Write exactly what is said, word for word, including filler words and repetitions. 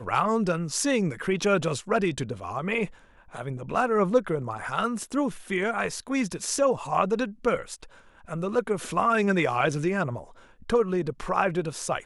around and seeing the creature just ready to devour me, having the bladder of liquor in my hands, through fear I squeezed it so hard that it burst, and the liquor flying in the eyes of the animal, totally deprived it of sight.